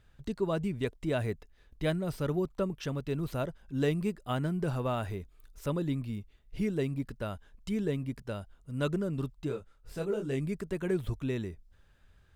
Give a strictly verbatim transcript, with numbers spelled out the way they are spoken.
वैयक्तिकवादी व्यक्ती आहेत, त्यांना सर्वोत्तम क्षमतेनुसार लैंगिक आनंद हवा आहे, समलिंगी, ही लैंगिकता, ती लैंगिकता, नग्न नृत्य, सगळं लैंगिकतेकडे झुकलेले.